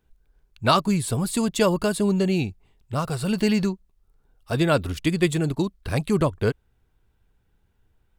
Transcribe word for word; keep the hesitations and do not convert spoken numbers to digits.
నాకు ఈ సమస్య వచ్చే అవకాశం ఉందని నాకసలు తెలీదు. అది నా దృష్టికి తెచ్చినందుకు థాంక్యూ, డాక్టర్.